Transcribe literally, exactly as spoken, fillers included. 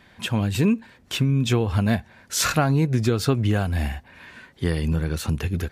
청하신 김조한의 사랑이 늦어서 미안해. 예, 이 노래가 선택이 됐고